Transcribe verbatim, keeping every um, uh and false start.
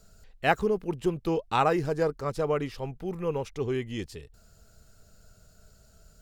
এখনও পর্যন্ত আড়াই হাজার কাঁচাবাড়ি সম্পূর্ণ নষ্ট হয়ে গিয়েছে।